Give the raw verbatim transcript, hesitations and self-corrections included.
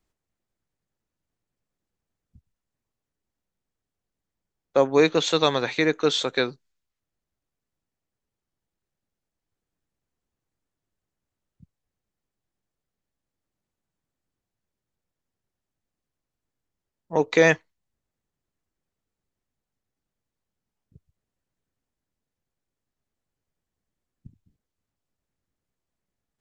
طب وايه قصتها؟ ما تحكي لي القصة كده. اوكي.